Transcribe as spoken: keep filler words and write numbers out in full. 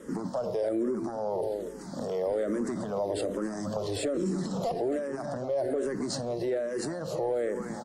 Por parte del grupo, eh, obviamente que lo vamos a poner a disposición. Una de las primeras cosas que hice en el día de ayer fue